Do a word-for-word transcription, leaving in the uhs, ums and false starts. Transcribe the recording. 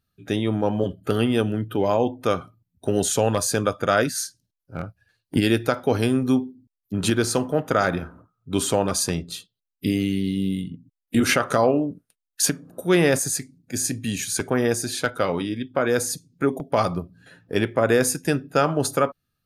tem uma montanha muito alta com o sol nascendo atrás, tá? E ele está correndo em direção contrária do sol nascente. E, e o chacal, você conhece esse, esse bicho, você conhece esse chacal, e ele parece preocupado. Ele parece tentar mostrar